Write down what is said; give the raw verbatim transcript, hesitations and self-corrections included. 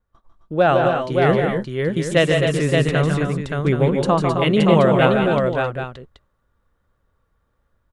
Well, well dear, dear, dear, he said in a soothing tone, we won't talk any more about it.